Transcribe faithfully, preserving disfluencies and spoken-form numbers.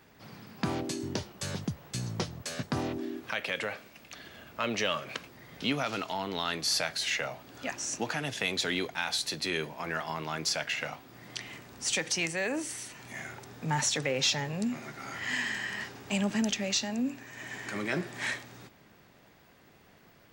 Hi, Kedra. I'm John. You have an online sex show. Yes. What kind of things are you asked to do on your online sex show? Stripteases. Yeah. Masturbation. Oh, my God. Anal penetration. Come again?